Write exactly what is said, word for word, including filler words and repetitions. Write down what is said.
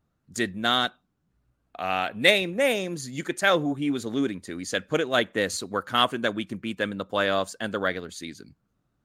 did not uh, name names, you could tell who he was alluding to. He said, put it like this. We're confident that we can beat them in the playoffs and the regular season.